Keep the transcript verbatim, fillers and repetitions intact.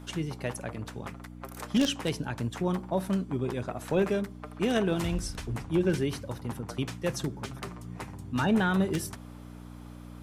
Ausschließlichkeitsagenturen. Hier sprechen Agenturen offen über ihre Erfolge, ihre Learnings und ihre Sicht auf den Vertrieb der Zukunft. Mein Name ist